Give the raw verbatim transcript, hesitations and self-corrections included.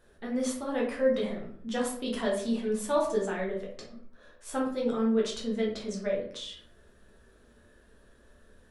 And this thought occurred to him just because he himself desired a victim, something on which to vent his rage.